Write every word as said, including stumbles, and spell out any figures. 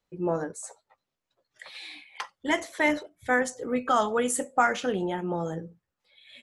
models. Let's first recall what is a partial linear model.